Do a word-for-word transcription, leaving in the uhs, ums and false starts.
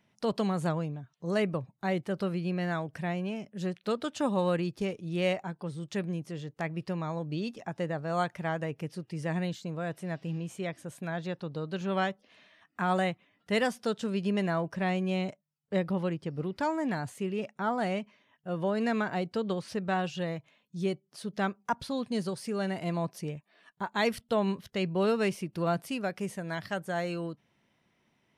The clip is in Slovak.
Toto ma zaujíma, lebo aj toto vidíme na Ukrajine, že toto, čo hovoríte, je ako z učebnice, že tak by to malo byť a teda veľakrát, aj keď sú tí zahraniční vojaci na tých misiách, sa snažia to dodržovať. Ale teraz to, čo vidíme na Ukrajine, jak hovoríte, brutálne násilie, ale vojna má aj to do seba, že je, sú tam absolútne zosílené emócie. A aj v, tom, v tej bojovej situácii, v akej sa nachádzajú